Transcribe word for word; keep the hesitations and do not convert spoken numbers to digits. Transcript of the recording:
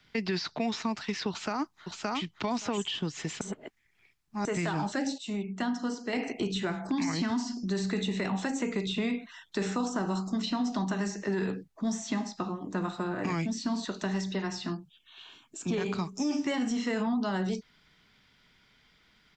Et de se concentrer sur ça, sur ça, tu penses à autre chose, c'est ça? Ah, C'est ça. déjà. En fait, tu t'introspectes et tu as Oui. conscience de ce que tu fais. En fait, c'est que tu te forces à avoir confiance dans ta res- euh, conscience, pardon, d'avoir euh, la Oui. conscience sur ta respiration. Ce qui est D'accord. hyper différent dans la vie